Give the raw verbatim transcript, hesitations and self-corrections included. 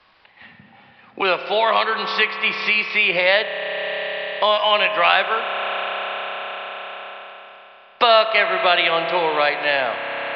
with a four hundred sixty c c head on, on a driver? Fuck everybody on tour right now.